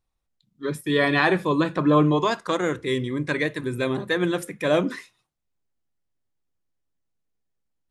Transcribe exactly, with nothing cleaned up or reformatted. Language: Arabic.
بس يعني عارف والله، طب لو الموضوع اتكرر تاني وانت رجعت بالزمن هتعمل نفس الكلام؟